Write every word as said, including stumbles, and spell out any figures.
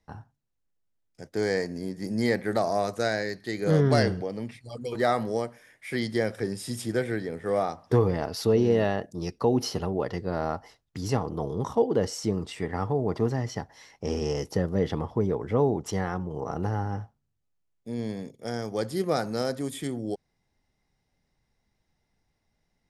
啊。呃对你你也知道啊，在这个外嗯，国能吃到肉夹馍是一件很稀奇的事情，是吧？对，所以嗯。你勾起了我这个比较浓厚的兴趣，然后我就在想，哎，这为什么会有肉夹馍呢？嗯嗯，我基本呢就去我